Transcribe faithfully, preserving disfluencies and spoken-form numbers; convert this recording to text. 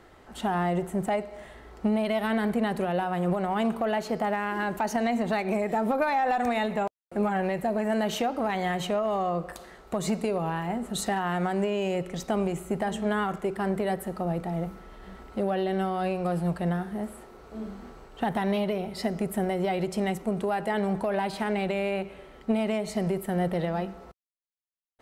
Osea, eritzen zait, niregan antinaturala, baina, bueno, hain kolaxetara pasan naiz, osea, que tampoco voy a hablar muy alto. Bueno, netzako izan da xok, baina xok positiboa, ez? Osea, eman dit kriston bizitasuna hortik antiratzeko baita ere. Igual leno egingo ez nukena, ez? Osea, eta nere sentitzen dut, ja, iritsi naiz puntu batean, un kolaxan nere sentitzen dut ere, bai.